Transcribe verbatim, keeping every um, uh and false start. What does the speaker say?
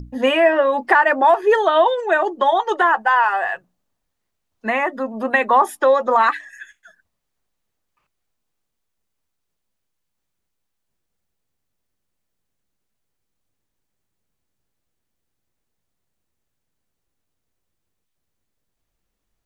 Vê, o cara é mó vilão, é o dono da, da, né, do, do negócio todo lá.